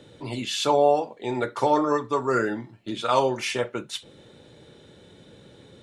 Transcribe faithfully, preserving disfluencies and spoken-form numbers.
He saw in the corner of the room his old shepherd's